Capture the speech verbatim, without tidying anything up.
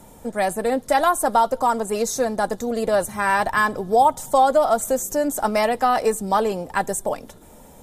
President, tell us about the conversation that the two leaders had and what further assistance America is mulling at this point.